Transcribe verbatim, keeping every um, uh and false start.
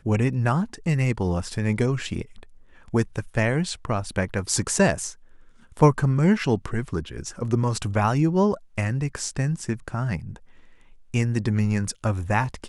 would it not enable us to negotiate, with the fairest prospect of success, for commercial privileges of the most valuable and extensive kind, in the dominions of that